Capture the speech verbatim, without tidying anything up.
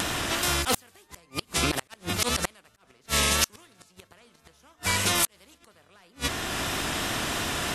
El servei tècnic, manegant tota mena de cables, sorolls i aparells de so, Federico Derlain...